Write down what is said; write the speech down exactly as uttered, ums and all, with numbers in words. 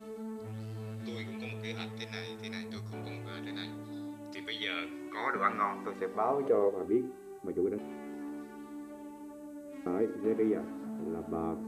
Tôi cũng có một kế hoạch thế này, thế này tôi không còn thế này. Thì bây giờ có đồ ăn ngon tôi sẽ báo cho bà biết, mà chủ đó. Đấy, thế bây giờ là bà